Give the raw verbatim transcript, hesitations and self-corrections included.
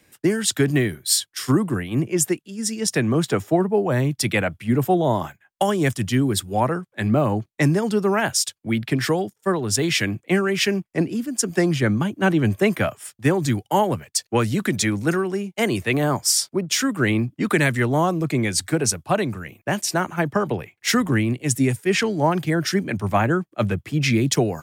There's good news. TruGreen is the easiest and most affordable way to get a beautiful lawn. All you have to do is water and mow, and they'll do the rest. Weed control, fertilization, aeration, and even some things you might not even think of. They'll do all of it, while you can do literally anything else. With TruGreen, you can have your lawn looking as good as a putting green. That's not hyperbole. TruGreen is the official lawn care treatment provider of the P G A Tour.